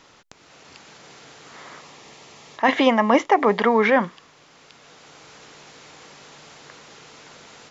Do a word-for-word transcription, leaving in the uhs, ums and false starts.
афина мы с тобой дружим